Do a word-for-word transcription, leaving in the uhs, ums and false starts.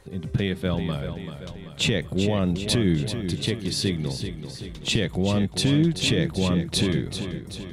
into P F L mode. Check one, two to check your signal. Check one, two, check one, two.